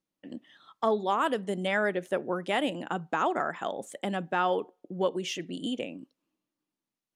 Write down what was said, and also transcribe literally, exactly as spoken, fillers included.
a lot of the narrative that we're getting about our health and about what we should be eating.